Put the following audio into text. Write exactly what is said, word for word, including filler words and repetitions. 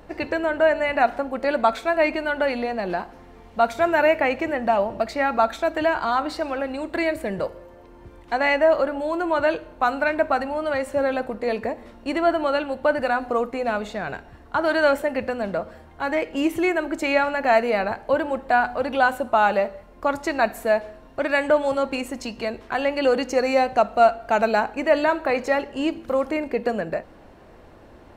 കിട്ടുന്നുണ്ടോ എന്നതിൻ്റെ അർത്ഥം കുട്ടികൾ ഭക്ഷണം കഴിക്കുന്നുണ്ടോ ഇല്ലയെന്നല്ല. ഭക്ഷണം നിറയെ കഴിക്കുന്നുണ്ടാവും, പക്ഷേ ആ ഭക്ഷണത്തിൽ ആവശ്യമുള്ള ന്യൂട്രിയൻസ് ഉണ്ടോ? അതായത് ഒരു മൂന്ന് മുതൽ പന്ത്രണ്ട് പതിമൂന്ന് വയസ്സ് വരെയുള്ള കുട്ടികൾക്ക് ഇരുപത് മുതൽ മുപ്പത് ഗ്രാം പ്രോട്ടീൻ ആവശ്യമാണ്. അതൊരു ദിവസം കിട്ടുന്നുണ്ടോ? അത് ഈസിലി നമുക്ക് ചെയ്യാവുന്ന കാര്യമാണ്. ഒരു മുട്ട, ഒരു ഗ്ലാസ് പാല്, കുറച്ച് നട്ട്സ്, ഒരു രണ്ടോ മൂന്നോ പീസ് ചിക്കൻ, അല്ലെങ്കിൽ ഒരു ചെറിയ കപ്പ് കടല, ഇതെല്ലാം കഴിച്ചാൽ ഈ പ്രോട്ടീൻ കിട്ടുന്നുണ്ട്.